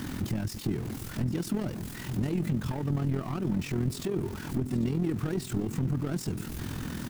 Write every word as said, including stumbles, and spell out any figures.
CastQ. And guess what? Now you can call them on your auto insurance too, with the Name Your Price tool from Progressive.